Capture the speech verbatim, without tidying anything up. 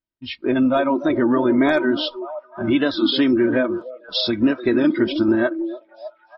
and I don't think it really matters. He doesn't seem to have significant interest in that.